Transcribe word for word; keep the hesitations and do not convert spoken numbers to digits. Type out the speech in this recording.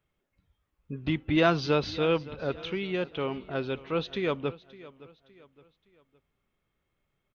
De Piazza served a three-year term as a trustee of the